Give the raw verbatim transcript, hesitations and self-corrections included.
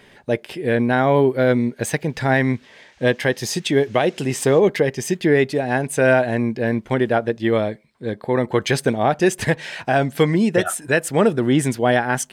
like uh, now um, a second time, uh, try to situate, rightly so, try to situate your answer and, and point it out that you are uh, quote unquote just an artist. um, for me, that's yeah. that's one of the reasons why I ask